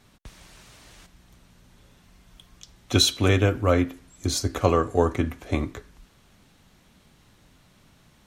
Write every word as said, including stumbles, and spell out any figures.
Displayed at right is the color orchid pink.